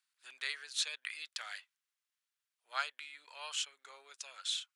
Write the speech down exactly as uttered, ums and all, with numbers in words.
Then David said to Ittai, "Why do you also go with us?